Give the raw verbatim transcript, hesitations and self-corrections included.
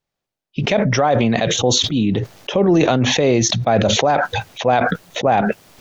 He kept driving at full speed, totally unfazed by the flap, flap, flap